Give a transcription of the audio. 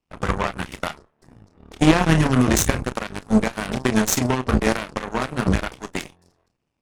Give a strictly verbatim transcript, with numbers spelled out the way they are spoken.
berwarna hitam. Ia hanya menuliskan keterangan unggahan dengan simbol bendera berwarna merah putih.